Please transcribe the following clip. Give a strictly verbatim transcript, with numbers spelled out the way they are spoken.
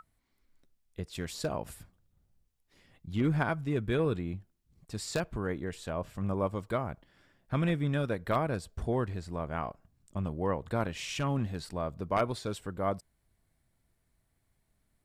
It's yourself. You have the ability to separate yourself from the love of God. How many of you know that God has poured his love out on the world? God has shown his love. The Bible says for God